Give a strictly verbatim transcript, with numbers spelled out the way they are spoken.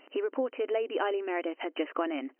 He reported Lady Eileen Meredith had just gone in.